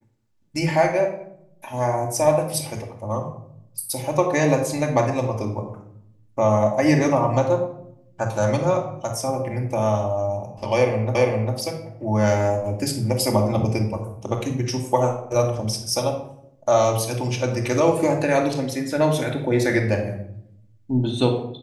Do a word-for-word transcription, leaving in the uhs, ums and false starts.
دي حاجة هتساعدك في صحتك، تمام. صحتك هي اللي هتسندك بعدين لما تكبر. فأي رياضة عامة هتعملها هتساعدك إن أنت تغير من تغير من نفسك وتسند نفسك بعدين لما تكبر. أنت أكيد بتشوف واحد عنده خمسين سنة، آه، صحته مش قد كده، وفي واحد تاني عنده خمسين سنة وصحته كويسة جدا يعني. بالظبط.